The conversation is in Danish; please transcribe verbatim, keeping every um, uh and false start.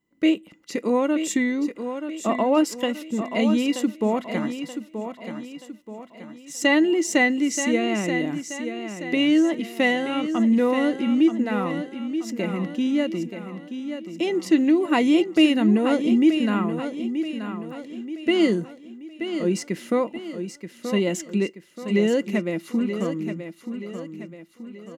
B til otteogtyve og overskriften er Jesu bortgang. Sandelig, sandelig siger jeg jer, beder I faderen om noget i mit navn, skal han give jer det. Indtil nu har I ikke bedt om noget i mit navn. Bed, og I skal få, så jeres glæde kan være fuldkommen.